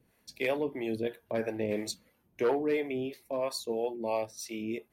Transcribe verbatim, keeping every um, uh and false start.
Scale of music by the names do, re, mi, fa, sol, la, si,